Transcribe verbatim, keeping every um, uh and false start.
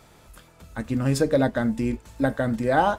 Aquí nos dice que la, canti la cantidad